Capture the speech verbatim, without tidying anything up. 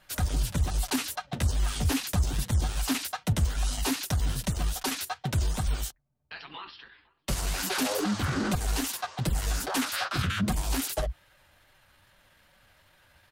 That's a monster.